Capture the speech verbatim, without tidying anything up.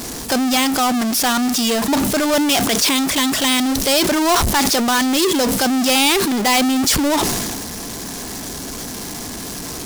កំយ៉ាងក៏មិនសមជាមុខព្រួនអ្នកប្រឆាំងខ្លាំងក្លានោះទេព្រោះបច្ចុប្បន្ននេះលោកកំយ៉ាងមិនដែលមានឈ្មោះ